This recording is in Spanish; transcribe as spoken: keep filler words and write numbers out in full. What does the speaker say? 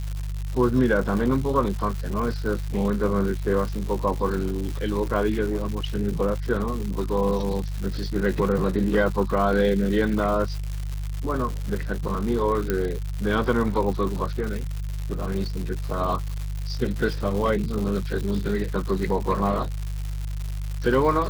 Pues mira, también un poco la infancia, ¿no? Ese momento en el que vas un poco a por el, el bocadillo, digamos, en el colegio, ¿no? Un poco, no sé si recuerdas la típica época de meriendas, bueno, de estar con amigos, de, de no tener un poco preocupaciones, que para mí siempre está, siempre está guay, ¿no? No, te- no tener que estar preocupado por nada. Pero bueno,